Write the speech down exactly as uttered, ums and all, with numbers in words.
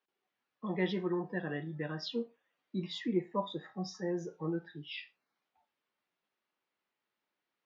Engagé volontaire à la Libération, il suit les forces françaises en Autriche.